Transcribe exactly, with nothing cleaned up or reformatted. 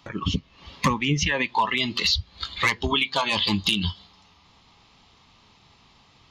Carlos, provincia de Corrientes, República de Argentina.